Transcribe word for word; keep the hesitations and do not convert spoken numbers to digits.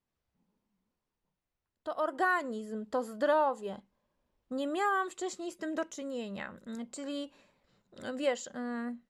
to organizm, to zdrowie. Nie miałam wcześniej z tym do czynienia. Czyli wiesz,